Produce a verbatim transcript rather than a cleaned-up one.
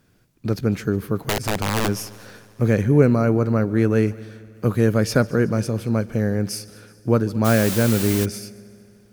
that's been true for quite some time, is, okay, who am I? What am I really? Okay, if I separate myself from my parents, what is my identity? Is